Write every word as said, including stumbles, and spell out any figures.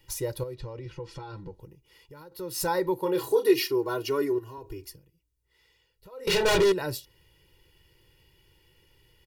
شخصیت‌های تاریخ رو فهم بکنه یا حتی سعی بکنه خودش رو بر جای اونها بگذاره. تاریخ نبیل از